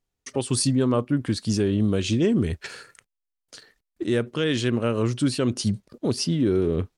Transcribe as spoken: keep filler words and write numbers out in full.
je pense, aussi bien maintenu que ce qu'ils avaient imaginé. Mais... Et après, j'aimerais rajouter aussi un petit point aussi. Euh...